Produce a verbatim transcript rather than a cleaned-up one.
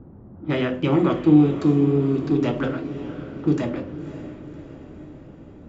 Yeah, yeah. That one got two two two tablet, right? Two tablet.